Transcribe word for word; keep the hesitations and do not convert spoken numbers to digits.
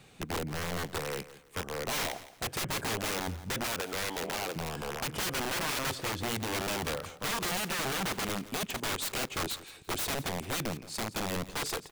would be a normal day for her at all. A typical one, but not a normal one. Not a normal one. And Kevin, what do our listeners need to remember? Well, they need to remember that in each of our sketches, there's something hidden, something implicit.